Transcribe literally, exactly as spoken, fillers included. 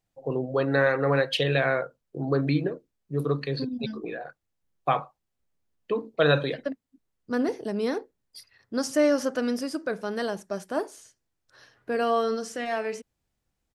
con un buena, una buena chela, un buen vino, yo creo que esa es mi Ujú. comida. Pam. ¿Tú? ¿Cuál es la Yo tuya? tam- ¿Mande? ¿La mía? No sé, o sea, también soy súper fan de las pastas, pero no sé, a ver si